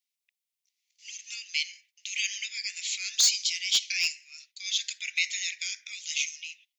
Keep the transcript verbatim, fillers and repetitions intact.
Normalment, durant una vaga de fam s'ingereix aigua, cosa que permet allargar el dejuni.